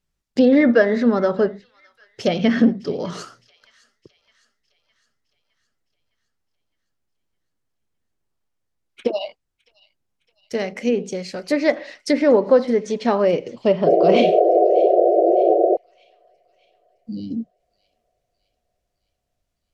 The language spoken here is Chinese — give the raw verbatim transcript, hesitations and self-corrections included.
比日本什么的会便宜很多。对，可以接受，就是就是我过去的机票会会很贵。嗯，